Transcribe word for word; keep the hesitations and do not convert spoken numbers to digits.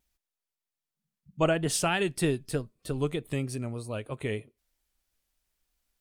But I decided to to to look at things, and it was like, okay,